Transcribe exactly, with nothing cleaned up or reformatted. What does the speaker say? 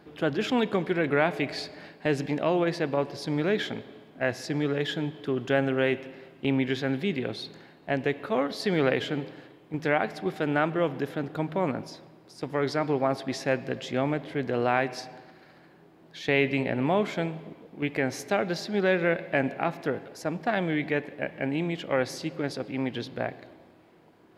Traditionally, computer graphics has been always about a simulation, a simulation to generate images and videos. And the core simulation interacts with a number of different components. So for example, once we set the geometry, the lights, shading and motion, we can start the simulator, and after some time we get a, an image or a sequence of images back.